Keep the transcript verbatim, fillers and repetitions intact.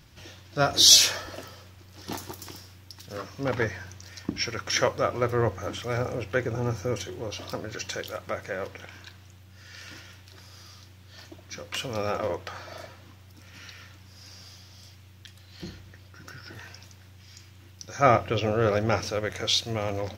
That's, oh, maybe I should have chopped that lever up actually, that was bigger than I thought it was. Let me just take that back out. Chop some of that up. The heart doesn't really matter because mine will